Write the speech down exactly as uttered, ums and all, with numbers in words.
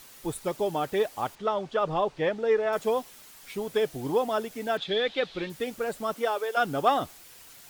પુસ્તકો માટે આટલા ઊંચા ભાવ કેમ લઈ રહ્યા છો? શું તે પૂર્વ માલિકીના છે કે પ્રિન્ટિંગ પ્રેસમાંથી આવેલા નવા?